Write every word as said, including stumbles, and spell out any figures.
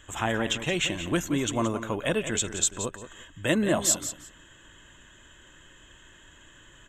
of higher education. And with me is one of the co-editors of this book, Ben Nelson.